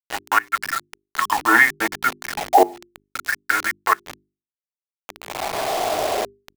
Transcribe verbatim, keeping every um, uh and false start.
very negative view of